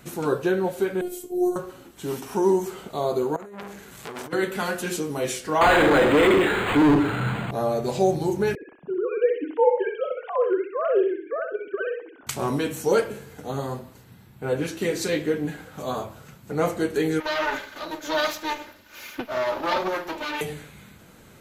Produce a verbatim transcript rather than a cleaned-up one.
for a general fitness or to improve uh, the running. I'm very conscious of my stride and my gait through uh, the whole movement. Uh, mid-foot, um, and I just can't say good uh, enough good things about it. I'm exhausted. Uh, well worth the money.